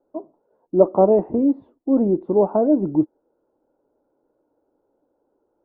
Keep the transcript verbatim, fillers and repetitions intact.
leqriḥ-is ur yettruḥ ara deg usikel.